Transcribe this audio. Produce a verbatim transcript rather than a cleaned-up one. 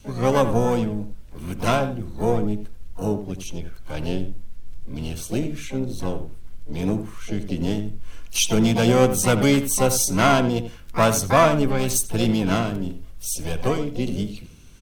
головою вдаль гонит облачных коней. Мне слышен зов минувших дней, что не дает забыться с нами, позванивая стременами святой реликвии.